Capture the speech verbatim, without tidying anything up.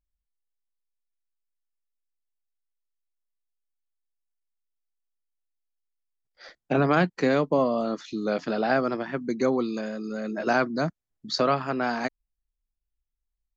انا معاك يابا في ال- في الالعاب. انا بحب جو ال- ال- الالعاب ده. بصراحه انا